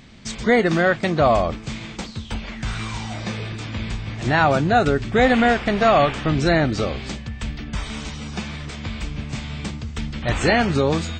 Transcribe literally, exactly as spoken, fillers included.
Great American Dog. And now another Great American Dog from Zamzows. At Zamzows,